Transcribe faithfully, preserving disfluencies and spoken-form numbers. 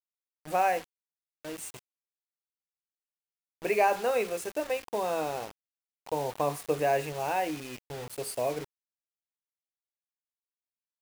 Vai. Vai sim. Obrigado. Não, e você também com a, com, com a sua viagem lá e com a sua sogra.